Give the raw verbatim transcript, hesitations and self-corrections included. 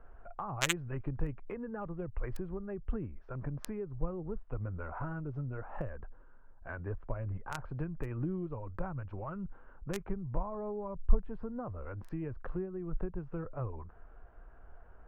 Eyes they can take in and out of their places when they please, and can see as well with them in their hand as in their head. And if by any accident they lose or damage one, they can borrow or purchase another, and see as clearly with it as their own.